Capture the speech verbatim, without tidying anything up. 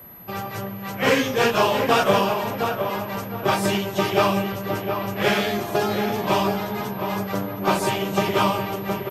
ای دلآورا بسیجیان